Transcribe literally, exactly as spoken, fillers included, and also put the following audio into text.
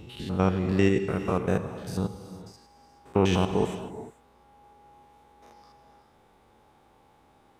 qui m'a réglé un problème pour les gens pauvres.